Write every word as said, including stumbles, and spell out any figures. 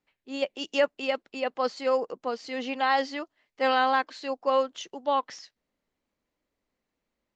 E, e, ia, ia, ia para o seu, para o seu ginásio, ter lá, lá com o seu coach o boxe.